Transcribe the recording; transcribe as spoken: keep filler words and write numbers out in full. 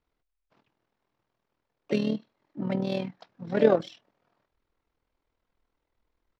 Ты мне врешь.